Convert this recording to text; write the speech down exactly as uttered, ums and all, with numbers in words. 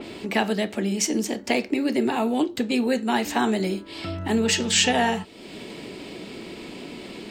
Covered police and said, take me with him. I want to be with my family and we shall share